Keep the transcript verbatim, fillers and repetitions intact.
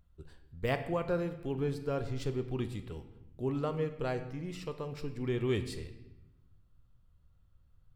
ব্যাকওয়াটারের প্রবেশদ্বার হিসেবে পরিচিত, কোল্লামের প্রায় তিরিশ শতাংশ জুড়ে রয়েছে।